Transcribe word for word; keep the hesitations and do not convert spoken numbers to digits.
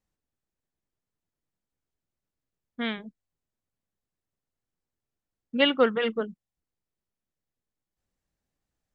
हम्म। बिल्कुल बिल्कुल।